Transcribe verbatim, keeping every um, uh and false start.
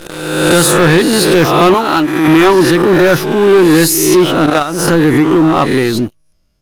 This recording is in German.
Das Verhältnis der Spannung an Primär- und Sekundärspulen lässt sich an der Anzahl der Wicklungen ablesen.